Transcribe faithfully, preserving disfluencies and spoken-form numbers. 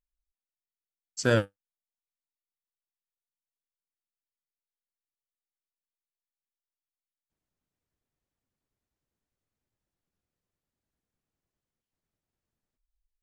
سام.